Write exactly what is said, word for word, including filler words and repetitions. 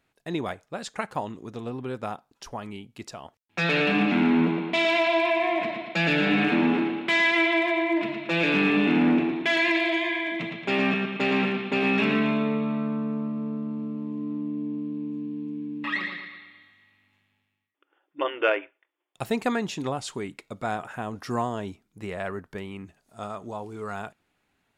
Anyway, let's crack on with a little bit of that twangy guitar. Monday. I think I mentioned last week about how dry the air had been uh, while we were out.